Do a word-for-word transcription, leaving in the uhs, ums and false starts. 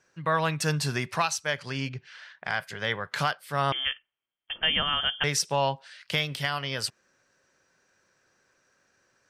Burlington to the Prospect League after they were cut from baseball. Kane County is